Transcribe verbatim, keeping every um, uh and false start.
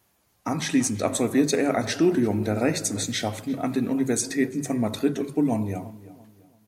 Anschließend absolvierte er ein Studium der Rechtswissenschaften an den Universitäten von Madrid und Bologna.